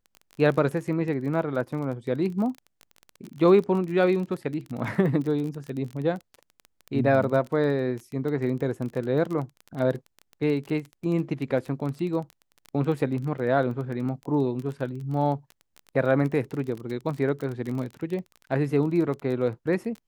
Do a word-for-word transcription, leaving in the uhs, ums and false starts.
Y al parecer sí me dice que tiene una relación con el socialismo. Yo vi por un, yo ya vi un socialismo, yo vi un socialismo ya. Y la Ujú. verdad, pues siento que sería interesante leerlo, a ver qué, qué identificación consigo. Un socialismo real, un socialismo crudo, un socialismo que realmente destruye, porque yo considero que el socialismo destruye. Así sea un libro que lo exprese,